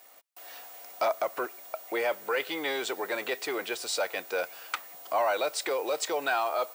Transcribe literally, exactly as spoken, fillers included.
Uh, a per we have breaking news that we're going to get to in just a second. Uh, all right, let's go. Let's go now up